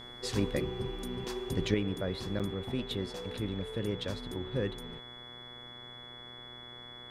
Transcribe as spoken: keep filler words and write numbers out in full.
Sleeping. The Dreamy boasts a number of features, including a fully adjustable hood,